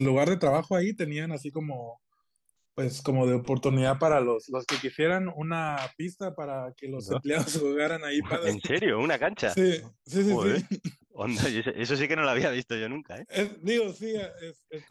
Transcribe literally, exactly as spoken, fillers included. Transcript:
lugar de trabajo ahí tenían así como, pues como de oportunidad para los, los que quisieran una pista para que los ¿no? empleados jugaran ahí. Para... ¿En serio? ¿Una cancha? Sí, sí, sí. sí. Onda, eso sí que no lo había visto yo nunca, ¿eh? Es, digo, sí, es, es